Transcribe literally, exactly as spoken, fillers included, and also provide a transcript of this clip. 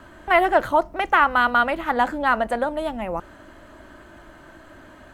ไงถ้าเกิดเขาไม่ตามมามาไม่ทันแล้วคืองานมันจะเริ่มได้ยังไงวะ